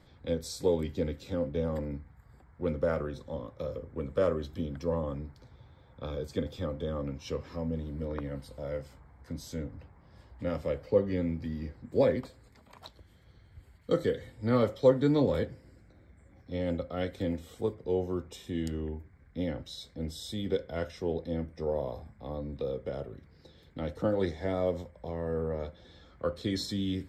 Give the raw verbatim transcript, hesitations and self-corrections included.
and it's slowly going to count down when the battery's on, uh, when the battery's being drawn. Uh, it's going to count down and show how many milliamps I've consumed. Now, if I plug in the light, okay, now I've plugged in the light, and I can flip over to amps and see the actual amp draw on the battery. Now, I currently have our uh, our K C